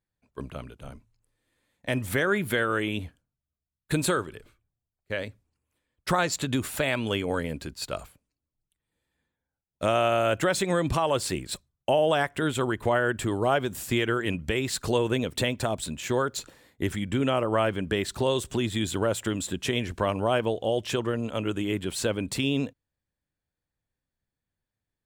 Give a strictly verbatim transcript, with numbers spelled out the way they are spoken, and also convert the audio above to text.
from time to time. And very, very conservative, okay? Tries to do family-oriented stuff. Uh, dressing room policies. All actors are required to arrive at the theater in base clothing of tank tops and shorts. If you do not arrive in base clothes, please use the restrooms to change upon arrival. All children under the age of seventeen